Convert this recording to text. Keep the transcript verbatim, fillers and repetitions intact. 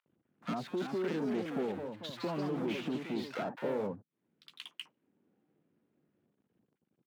Na so so rain dey fall, sun no go show face at all.